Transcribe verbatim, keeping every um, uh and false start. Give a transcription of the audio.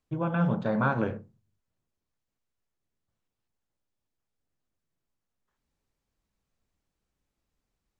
ที่ว่าน่าสนใจมากเลย